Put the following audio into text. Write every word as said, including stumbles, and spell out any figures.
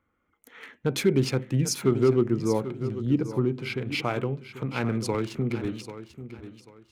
Natürlich hat dies für Wirbel gesorgt, wie jede politische Entscheidung von einem solchen Gewicht.